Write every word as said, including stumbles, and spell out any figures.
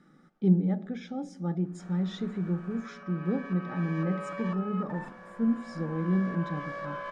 Im Erdgeschoss war die zweischiffige Hofstube mit einem Netzgewölbe auf fünf Säulen untergebracht.